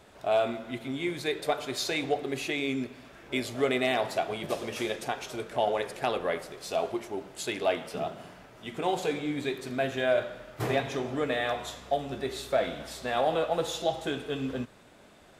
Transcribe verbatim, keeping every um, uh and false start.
Um, you can use it to actually see what the machine is running out at when you've got the machine attached to the car when it's calibrated itself, which we'll see later. You can also use it to measure the actual run out on the disc phase. Now on a, on a slotted and, and